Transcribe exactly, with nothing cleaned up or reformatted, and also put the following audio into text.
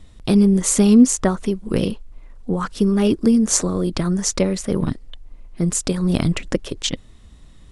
and in the same stealthy way, walking lightly and slowly down the stairs they went, and Stanley entered the kitchen.